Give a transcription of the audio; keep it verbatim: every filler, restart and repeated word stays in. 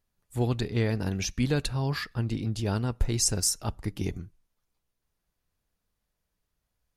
wurde er in einem Spielertausch an die Indiana Pacers abgegeben.